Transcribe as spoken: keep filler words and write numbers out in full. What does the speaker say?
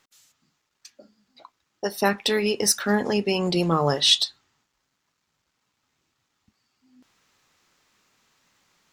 The factory is currently being demolished.